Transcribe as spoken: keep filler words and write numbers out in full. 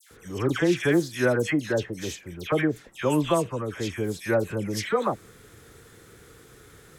Hırkayı Şerif ziyareti gerçekleştiriliyor. Tabii Yavuz'dan sonra Hırkayı Şerif ziyaretine dönüşüyor ama